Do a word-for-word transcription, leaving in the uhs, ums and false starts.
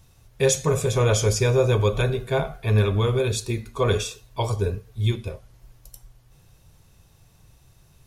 Es profesor asociado de botánica en el Weber State College, Ogden, Utah.